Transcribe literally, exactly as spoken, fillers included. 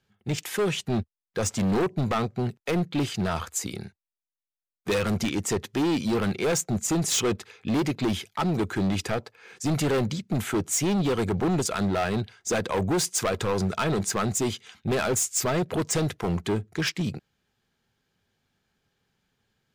nicht fürchten, dass die Notenbanken endlich nachziehen. Während die E Z B ihren ersten Zinsschritt lediglich angekündigt hat, sind die Renditen für zehnjährige Bundesanleihen seit August zweitausendeinundzwanzig mehr als zwei Prozentpunkte gestiegen.